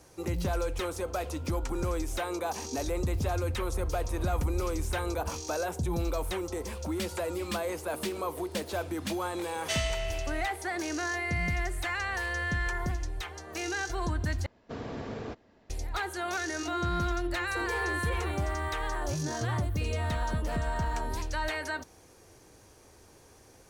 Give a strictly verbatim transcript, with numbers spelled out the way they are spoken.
Nde chalo chose bati job no isanga nalende chalo chose bati love no isanga balasti ungafunde kuyesa ni maesa fima vuta chabe bwana kuyesa ni maesa fima vuta chabe also on monga na life yanga kaleza